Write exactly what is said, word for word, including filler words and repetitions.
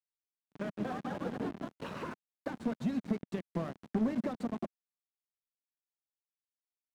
That's what you think, Dick Burke. We've got some